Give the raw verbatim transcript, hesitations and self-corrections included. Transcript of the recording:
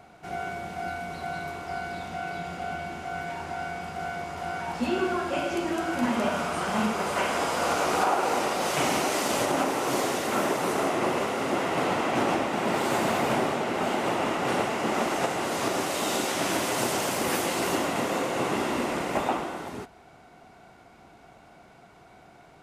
黄色の点字ブロックまでお下がりください。